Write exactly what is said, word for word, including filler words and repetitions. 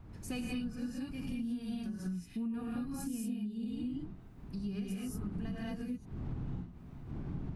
seis puntos de quinientos, uno por cien mil y es un plata de